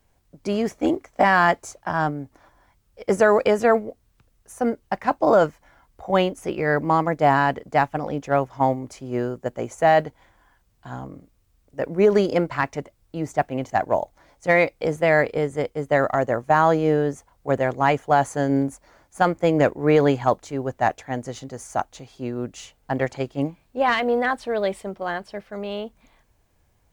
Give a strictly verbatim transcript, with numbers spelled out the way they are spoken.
do you think that, um, is there is there some a couple of points that your mom or dad definitely drove home to you that they said um, that really impacted you stepping into that role? Is there, is there, is it, is there, are there values, were there life lessons, something that really helped you with that transition to such a huge undertaking? Yeah, I mean, that's a really simple answer for me.